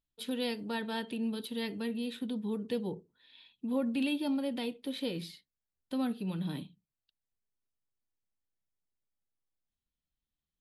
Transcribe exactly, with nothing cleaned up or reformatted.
বছরে একবার বা তিন বছরে একবার গিয়ে শুধু ভোট দেব? ভোট দিলেই কি আমাদের দায়িত্ব শেষ? তোমার কি মনে হয়?